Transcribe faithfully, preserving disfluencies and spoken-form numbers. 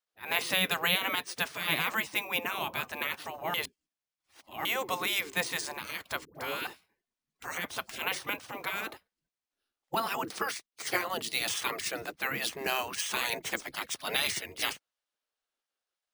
And they say the Reanimates defy everything we know about the natural world. Do you believe this is an act of God? Perhaps a punishment from God? Well, I would first challenge the assumption that there is no scientific explanation, just